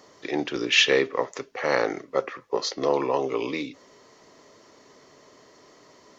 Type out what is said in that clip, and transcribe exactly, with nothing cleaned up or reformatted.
into the shape of the pan, but it was no longer lead.